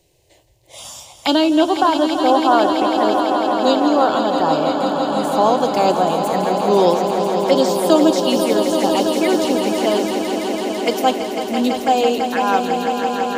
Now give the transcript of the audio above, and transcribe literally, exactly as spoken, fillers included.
And I know that is so hard because when you are on a diet, you follow the guidelines and the rules, it is so much easier to adhere to because it's like when you play um,